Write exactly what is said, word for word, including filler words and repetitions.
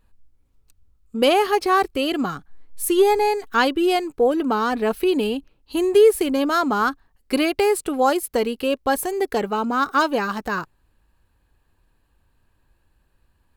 બે હજાર તેરમાં, સીએનએન આઈબીએન પોલમાં રફીને હિન્દી સિનેમામાં ગ્રેટેસ્ટ વોઈસ તરીકે પસંદ કરવામાં આવ્યા હતા.